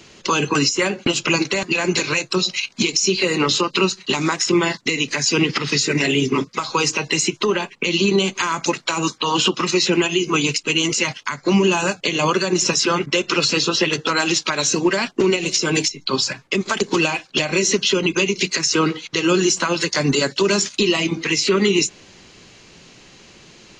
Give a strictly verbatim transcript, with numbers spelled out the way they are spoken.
El Poder Judicial nos plantea grandes retos y exige de nosotros la máxima dedicación y profesionalismo. Bajo esta tesitura, el I N E ha aportado todo su profesionalismo y experiencia acumulada en la organización de procesos electorales para asegurar una elección exitosa. En particular, la recepción y verificación de los listados de candidaturas y la impresión y distribución